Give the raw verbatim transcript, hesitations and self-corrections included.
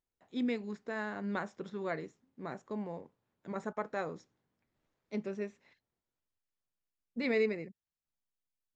y me gustan más otros lugares, más como más apartados. Entonces, dime, dime, dime.